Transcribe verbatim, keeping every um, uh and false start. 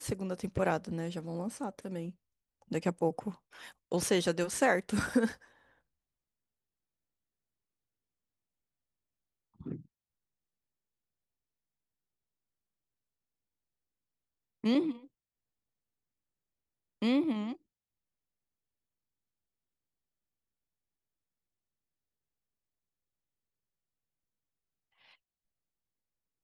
segunda temporada, né? Já vão lançar também daqui a pouco. Ou seja, deu certo. Uhum, uhum.